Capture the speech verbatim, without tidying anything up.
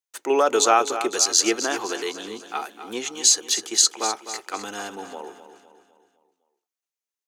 Vplula do zátoky bez zjevného vedení a něžně se přitiskla k kamennému molu.